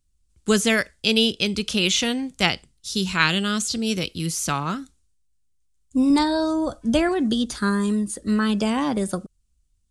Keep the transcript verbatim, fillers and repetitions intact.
Was there any indication that he had an ostomy that you saw? No, there would be times. My dad is a